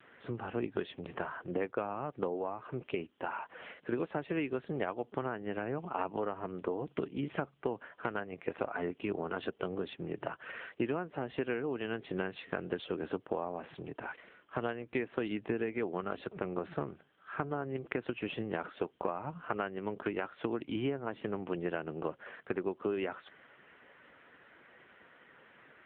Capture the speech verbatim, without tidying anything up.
그것은 바로 이것입니다. 내가 너와 함께 있다. 그리고 사실 이것은 야곱뿐 아니라요, 아브라함도 또 이삭도 하나님께서 알기 원하셨던 것입니다. 이러한 사실을 우리는 지난 시간들 속에서 보아왔습니다. 하나님께서 이들에게 원하셨던 것은 하나님께서 주신 약속과 하나님은 그 약속을 이행하시는 분이라는 것, 그리고 그 약속